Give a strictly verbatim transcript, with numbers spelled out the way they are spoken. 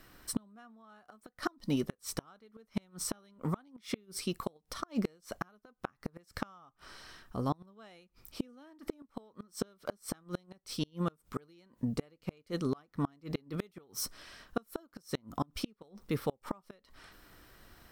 personal memoir of the company that started with him selling running shoes he called Tigers out of the back of his car. Along the way, he learned the importance of assembling a team of brilliant, dedicated, like-minded individuals, of focusing on people before profit,